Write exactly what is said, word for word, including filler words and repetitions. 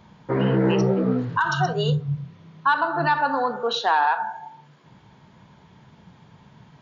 Actually, habang pinapanood ko siya,